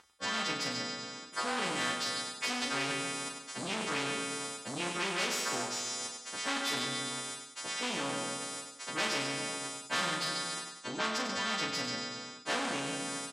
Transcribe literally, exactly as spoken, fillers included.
Washington, Korea, Henry, Newbury, Newbury Racecourse, Burton, Beale, Reading, and London Paddington.